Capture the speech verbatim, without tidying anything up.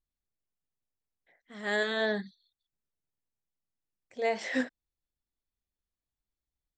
Ah, claro.